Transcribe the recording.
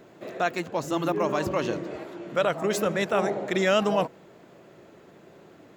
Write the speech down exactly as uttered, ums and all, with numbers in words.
para que a gente possamos aprovar esse projeto. Veracruz também está criando uma